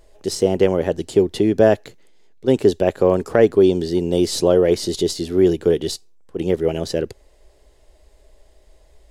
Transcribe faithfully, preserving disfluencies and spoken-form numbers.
to Sandown where he had the kill two back. Blinkers back on. Craig Williams in these slow races just is really good at just putting everyone else out of